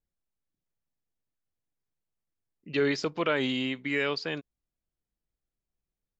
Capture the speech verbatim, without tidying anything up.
Yo he visto por ahí videos en